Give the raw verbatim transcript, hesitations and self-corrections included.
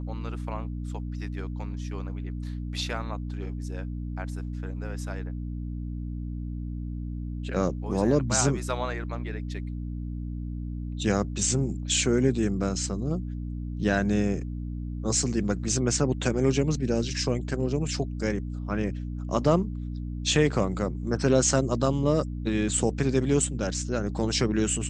Onları falan sohbet ediyor, konuşuyor, ne bileyim. Bir şey anlattırıyor bize her seferinde vesaire. Ya O yüzden valla yani bayağı bir bizim zaman ayırmam gerekecek. ya bizim şöyle diyeyim ben sana. Yani nasıl diyeyim, bak bizim mesela bu temel hocamız birazcık, şu anki temel hocamız çok garip. Hani adam şey kanka, mesela sen adamla e, sohbet edebiliyorsun derste, hani konuşabiliyorsun,